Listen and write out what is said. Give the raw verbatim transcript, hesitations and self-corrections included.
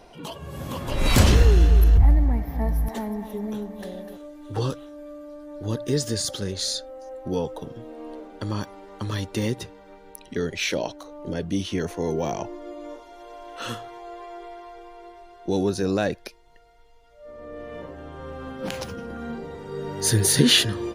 Kind of my first time doing this. What? What is this place? Welcome. Am I, am I dead? You're in shock. You might be here for a while. What was it like? Sensational.